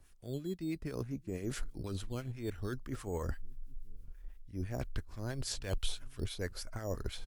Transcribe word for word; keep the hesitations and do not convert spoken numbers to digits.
Only detail he gave was one he had heard before. You had to climb steps for six hours.